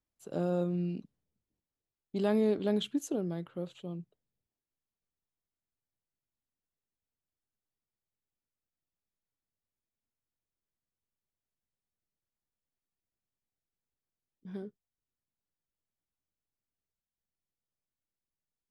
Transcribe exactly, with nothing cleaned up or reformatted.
Ähm, wie lange, wie lange spielst du denn Minecraft schon? Mhm.